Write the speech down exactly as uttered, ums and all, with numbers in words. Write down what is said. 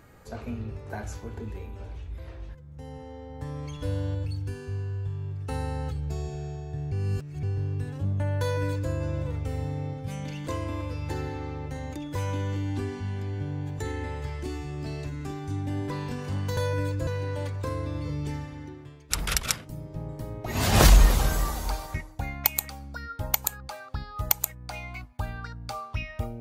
I think that's for today.